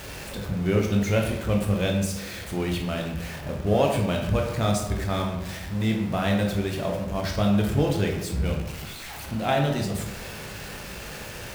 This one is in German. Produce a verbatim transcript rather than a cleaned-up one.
der Conversion Traffic Konferenz, wo ich mein Award für meinen Podcast bekam, nebenbei natürlich auch ein paar spannende Vorträge zu hören. Und einer dieser